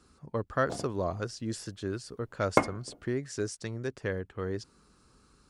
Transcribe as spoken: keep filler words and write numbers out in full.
or parts of laws, usages, or customs pre-existing in the territories